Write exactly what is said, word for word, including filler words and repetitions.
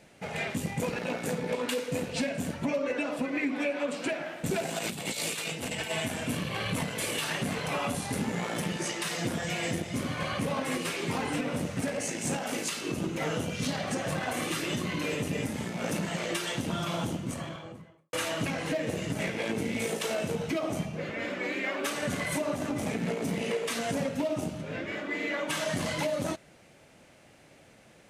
Roll it up, everyone lift the chest. Roll it up for me with no stress.